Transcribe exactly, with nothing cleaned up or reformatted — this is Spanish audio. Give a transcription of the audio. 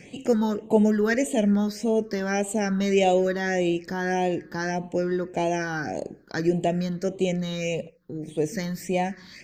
Y como, como lugar es hermoso, te vas a media hora y cada, cada pueblo, cada ayuntamiento tiene uh, su esencia.